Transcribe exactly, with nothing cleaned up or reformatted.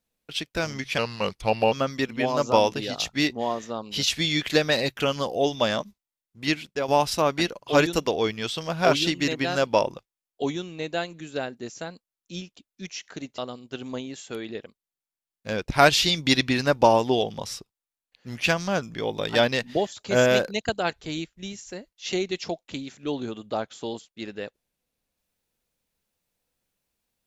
Gerçekten mükemmel. Tamamen birbirine bağlı. Muazzamdı ya. Hiçbir Muazzamdı. hiçbir yükleme ekranı olmayan bir devasa bir Oyun haritada oynuyorsun ve her şey oyun neden birbirine bağlı. oyun neden güzel desen ilk üç kriterlandırmayı söylerim. Evet, her şeyin birbirine bağlı olması. Mükemmel bir olay. Hani Yani boss e, kesmek ne kadar keyifliyse şey de çok keyifli oluyordu Dark Souls birde.